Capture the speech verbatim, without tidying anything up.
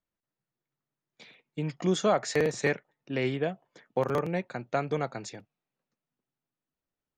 Incluso accede ser leída por Lorne cantando una canción.